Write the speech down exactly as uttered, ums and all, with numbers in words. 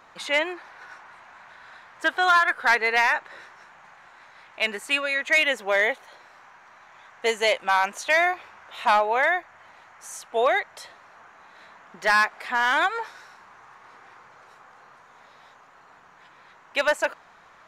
to fill out a credit app, and to see what your trade is worth, visit monster power sport dot com. Give us a